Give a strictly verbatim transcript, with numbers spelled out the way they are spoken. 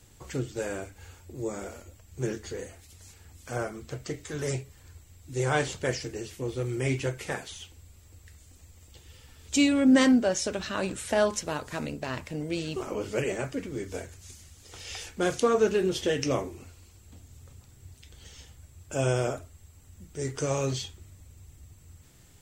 Doctors there were military. Um, particularly, the eye specialist was a Major Cass. Do you remember sort of how you felt about coming back and re... I was very happy to be back. My father didn't stay long uh, because